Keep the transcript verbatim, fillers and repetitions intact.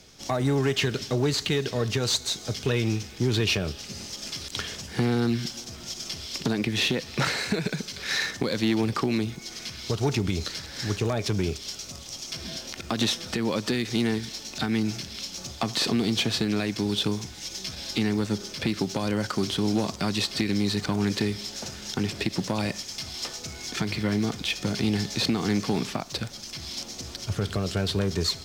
Are you, Richard, a whiz kid or just a plain musician? Um, I don't give a shit. Whatever you want to call me. What would you be? Would you like to be? I just do what I do, you know. I mean, I'm, just, I'm not interested in labels or, you know, whether people buy the records or what. I just do the music I want to do. And if people buy it, thank you very much. But, you know, it's not an important factor. I'm first going to translate this.